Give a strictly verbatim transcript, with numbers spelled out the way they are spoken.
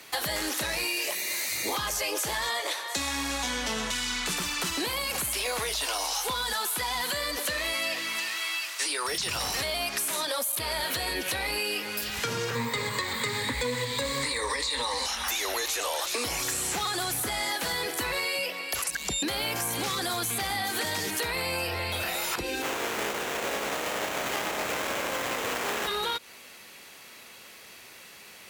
seven three Washington Mix the original one oh seven three The original Mix one oh seven three The original The original Mix one oh seven three Mix one oh seven three